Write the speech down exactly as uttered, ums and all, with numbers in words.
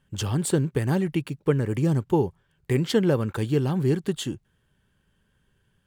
Johnson penalty kick பண்ண ரெடியானப்போ டென்ஷன்ல அவன் கையெல்லாம் வேர்த்துச்சு.